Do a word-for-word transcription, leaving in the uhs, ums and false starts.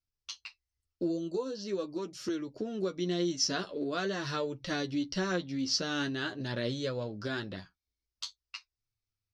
Uongozi wa Godfrey Lukungwa Binaisa wala hautajwi tajwi sana na raia wa Uganda.